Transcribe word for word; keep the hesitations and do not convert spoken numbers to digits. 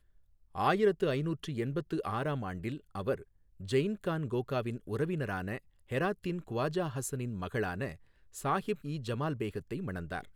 ஆயிரத்து ஐநூற்று எண்பத்து ஆறாம் ஆண்டில் அவர் ஜெயன் கான் கோகாவின் உறவினரான ஹெராத்தின் க்வாஜா ஹசனின் மகளான சாஹிப் இ ஜமால் பேகத்தை மணந்தார்.